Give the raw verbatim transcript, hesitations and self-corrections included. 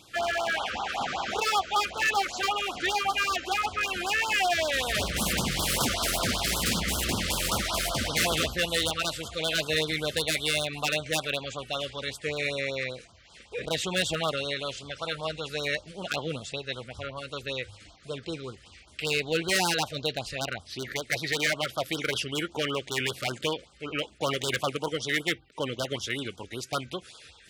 Reportero soluciona, Tenemos la opción de llamar a sus colegas de biblioteca aquí en Valencia, pero hemos optado por este resumen sonoro de los mejores momentos de uh, algunos eh, de los mejores momentos de, del Pitbull, que vuelve a la Fonteta, Segarra. Sí, casi sería más fácil resumir con lo que le faltó, lo, con lo que le faltó por conseguir que con lo que ha conseguido, porque es tanto